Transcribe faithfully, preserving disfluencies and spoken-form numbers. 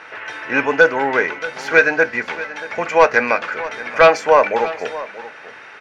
일본 대 노르웨이, 스웨덴 대 미국, 호주와 덴마크, 프랑스와 모로코.